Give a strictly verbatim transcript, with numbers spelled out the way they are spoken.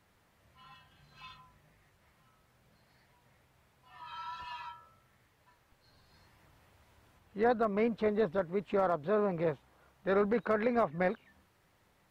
Here the main changes that which you are observing is there will be curdling of milk.